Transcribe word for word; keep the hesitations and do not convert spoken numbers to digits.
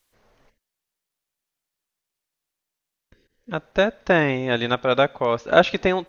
Até tem ali na Praia da Costa. Acho que tem um,